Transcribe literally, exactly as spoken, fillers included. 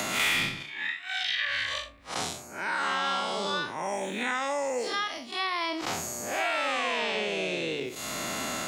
Oh, oh no! Not again! Hey!